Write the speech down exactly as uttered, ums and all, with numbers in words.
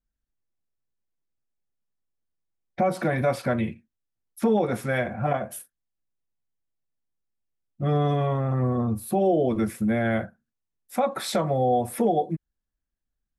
確かに確かに。そうですね。はい。うーん、そうですね。作者も、そう、